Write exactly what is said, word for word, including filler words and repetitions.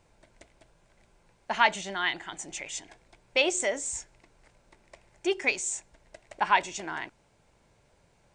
the hydrogen ion concentration. Bases decrease the hydrogen ion.